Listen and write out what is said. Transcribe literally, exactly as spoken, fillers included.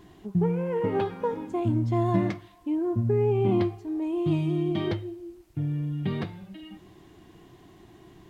Aware of the danger you bring to me.